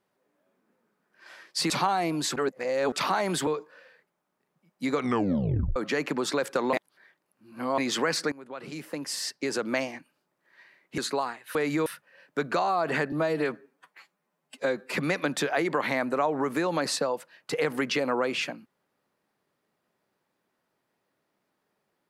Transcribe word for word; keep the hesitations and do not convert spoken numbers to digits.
See, times were there, times were, you got no. Oh, Jacob was left alone. No, he's wrestling with what he thinks is a man, his life, where you're, but God had made a, a commitment to Abraham that I'll reveal myself to every generation.